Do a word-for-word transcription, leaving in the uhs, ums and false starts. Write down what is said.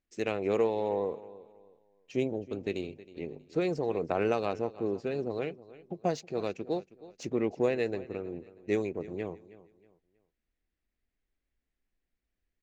랑 여러 주인공분들이 이제 소행성으로 날아가서 그 소행성을 폭파시켜 가지고 지구를 구해내는 그런 내용이거든요.